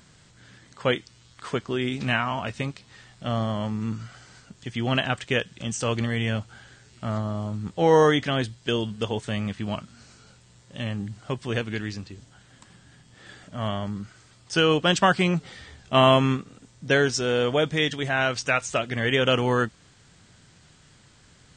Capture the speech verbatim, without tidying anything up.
quite quickly now, I think. Um, if you want an apt-get, install GNU Radio. Um, or you can always build the whole thing if you want. And hopefully have a good reason to. Um, so benchmarking, um, there's a web page we have, stats dot G N U Radio dot org.